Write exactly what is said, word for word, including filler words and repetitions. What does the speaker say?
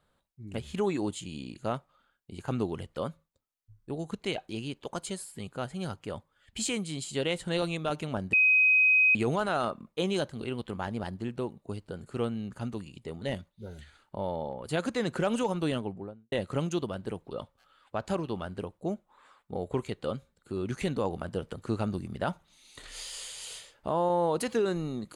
그러니까 음. 히로이 오지가 이제 감독을 했던 요거 그때 얘기 똑같이 했으니까 생략할게요. 피씨 엔진 시절에 천혜광이 만든 영화나 애니 같은 거 이런 것들을 많이 만들고 했던 그런 감독이기 때문에 네. 어 제가 그때는 그랑조 감독이라는 걸 몰랐는데 그랑조도 만들었고요. 와타루도 만들었고 뭐 그렇게 했던 그 류켄도하고 만들었던 그 감독입니다. 어 어쨌든